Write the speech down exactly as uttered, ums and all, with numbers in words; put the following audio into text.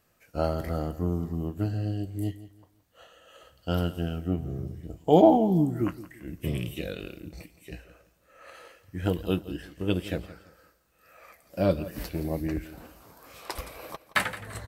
Oh, look, you hell ugly. Look at the camera. Ah, look at my views.